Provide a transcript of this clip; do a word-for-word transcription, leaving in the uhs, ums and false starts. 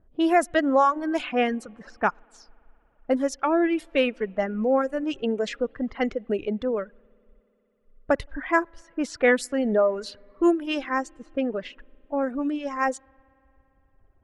He has been long in the hands of the Scots, and has already favoured them more than the English will contentedly endure. But perhaps he scarcely knows whom he has distinguished, or whom he has